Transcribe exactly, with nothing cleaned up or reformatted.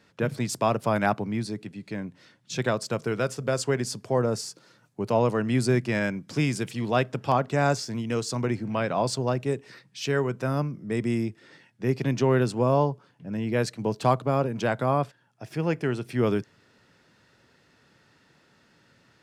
Definitely Spotify and Apple Music if you can check out stuff there. That's the best way to support us with all of our music. And please, if you like the podcast and you know somebody who might also like it, share with them. Maybe they can enjoy it as well. And then you guys can both talk about it and jack off. I feel like there was a few other